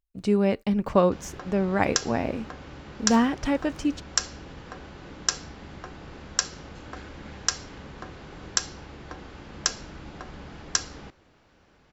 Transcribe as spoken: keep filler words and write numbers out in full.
do it, in quotes, the right way. That type of teaching.